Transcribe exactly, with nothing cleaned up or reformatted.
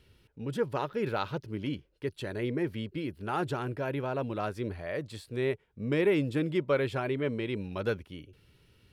مجھے واقعی راحت ملی کہ چنئی میں وی پی اتنا جانکاری والا ملازم ہے جس نے میرے انجن کی پریشانی میں میری مدد کی۔